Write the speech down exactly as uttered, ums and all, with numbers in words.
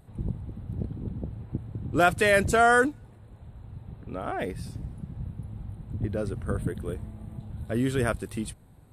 Left-hand turn. Nice. He does it perfectly. I usually have to teach